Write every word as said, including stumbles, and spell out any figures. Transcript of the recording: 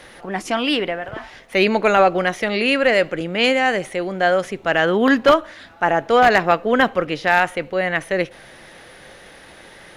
Vacunación libre, ¿verdad? Seguimos con la vacunación libre de primera, de segunda dosis para adultos, para todas las vacunas, porque ya se pueden hacer